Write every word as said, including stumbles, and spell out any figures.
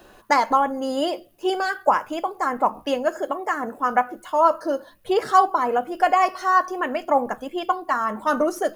แต่ตอนนี้ที่มากกว่าที่ต้องการกล่องเตียงก็คือต้องการความรับผิดชอบคือพี่เข้าไปแล้วพี่ก็ได้ภาพที่มันไม่ตรงกับที่พี่ต้องการความรู้สึก